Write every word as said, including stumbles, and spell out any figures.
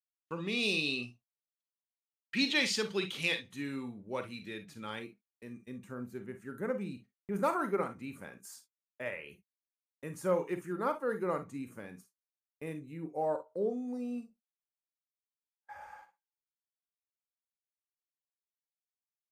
for me, P J simply can't do what he did tonight in, in terms of if you're going to be, he was not very good on defense, A. And so if you're not very good on defense and you are only,